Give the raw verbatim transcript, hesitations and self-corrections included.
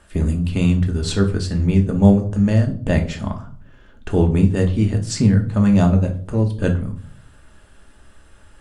Feeling came to the surface in me the moment the man, Bagshaw, told me that he had seen her coming out of that fellow's bedroom.